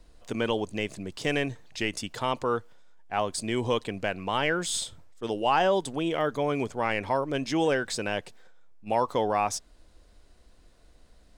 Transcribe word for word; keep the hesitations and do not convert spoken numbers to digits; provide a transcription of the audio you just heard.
The middle with Nathan McKinnon, J T Comper, Alex Newhook, and Ben Myers. For the Wild, we are going with Ryan Hartman, Joel Eriksson Ek, Marco Rossi.